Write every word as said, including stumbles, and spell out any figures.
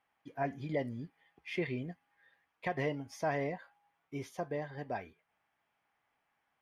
al-Hilani, Shirin, Kadhem Saher et Saber Rebaï.